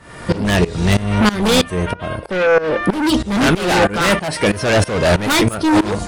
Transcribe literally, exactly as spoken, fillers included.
なるよね。まあね、こう、波があるね。確かにそりゃそうだよね。毎月の